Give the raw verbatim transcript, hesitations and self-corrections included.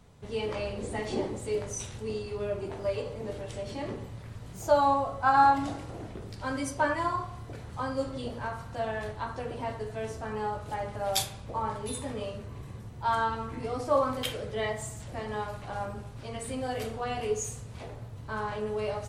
Begin a session since we were a bit late in the first session. So um, on this panel, on looking after after we had the first panel titled on listening, um, we also wanted to address kind of um, in a similar inquiries uh, in a way of